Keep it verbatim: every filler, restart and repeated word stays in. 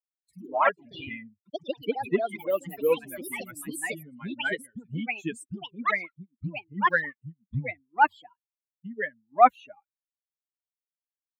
too large for him. Dicky Wells and Wills in that game. I see him in my nightmare. He just he ran he ran he ran he ran roughshod. He ran roughshod.